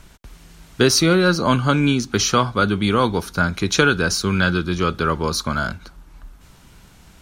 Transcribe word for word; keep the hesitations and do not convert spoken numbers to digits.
بسیاری از آنها نیز به شاه بد و بیراه گفتند که چرا دستور نداده جاده را باز کنند.